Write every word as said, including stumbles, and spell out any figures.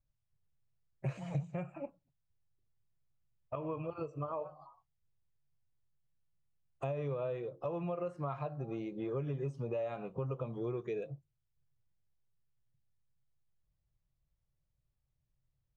اول مره اسمعه. ايوه ايوه، اول مره اسمع حد بي... بيقول لي الاسم ده، يعني كله كان بيقوله كده.